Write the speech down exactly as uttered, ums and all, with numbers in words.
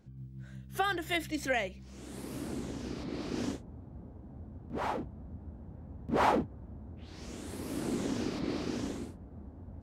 Found a fifty-three.